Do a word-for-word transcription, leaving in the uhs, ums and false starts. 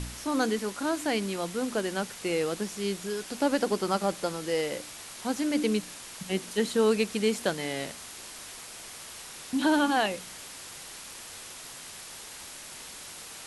そうなんですよ。関西には文化でなくて、私ずっと食べたことなかったので、初めて見、めっちゃ衝撃でしたね。はい。